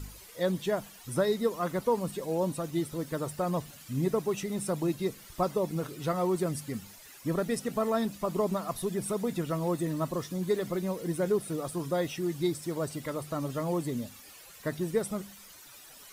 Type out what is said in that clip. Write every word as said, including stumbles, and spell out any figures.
Энча заявил о готовности ООН содействовать Казахстану в недопущении событий, подобных Жаңаөзенским. Европейский парламент, подробно обсудив события в Жаңаөзене, на прошлой неделе принял резолюцию, осуждающую действия власти Казахстана в Жаңаөзене. Как известно,